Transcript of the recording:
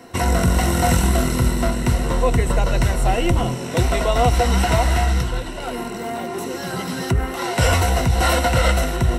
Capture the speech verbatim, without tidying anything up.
Pô, que esse cara tá querendo sair, mano? Pode vir balançando os carros.